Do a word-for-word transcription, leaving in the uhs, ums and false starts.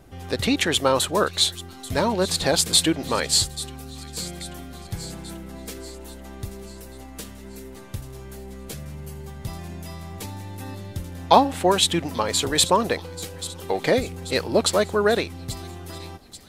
The teacher's mouse works. Now let's test the student mice. All four student mice are responding. Okay, it looks like we're ready.